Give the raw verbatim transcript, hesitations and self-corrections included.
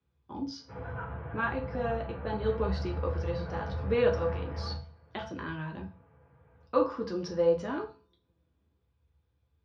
Maar ik, uh, ik ben heel positief over het resultaat. Dus probeer dat ook eens. Echt een aanrader. Ook goed om te weten.